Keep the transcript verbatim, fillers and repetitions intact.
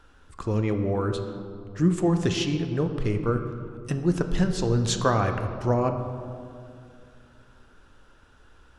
of colonial wars, drew forth a sheet of notepaper and with a pencil inscribed a broad